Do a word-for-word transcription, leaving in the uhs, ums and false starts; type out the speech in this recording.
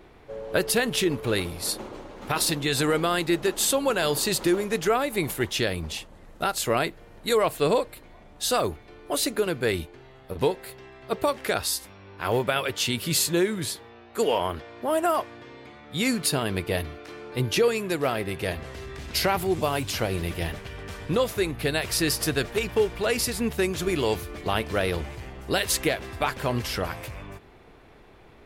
Attention, please. Passengers are reminded that someone else is doing the driving for a change. That's right, you're off the hook. So, what's it going to be? A book? A podcast? How about a cheeky snooze? Go on, why not? You time again. Enjoying the ride again. Travel by train again. Nothing connects us to the people, places and things we love like rail. Let's get back on track.